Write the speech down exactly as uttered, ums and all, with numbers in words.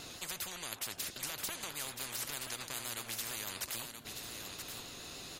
i wytłumaczyć, dlaczego miałbym względem pana robić wyjątki.